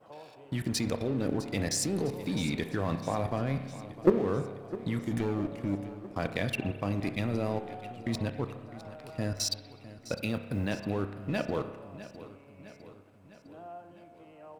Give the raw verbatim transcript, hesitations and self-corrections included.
You can see the whole network in a single feed if you're on Spotify, or you could go to podcast and find the Anazal Industries Network podcast, the A M P Network Network.